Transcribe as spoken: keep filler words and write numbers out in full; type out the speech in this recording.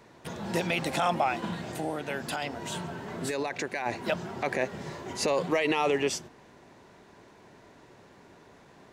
that made the combine for their timers. The electric eye? Yep. Okay. So right now they're just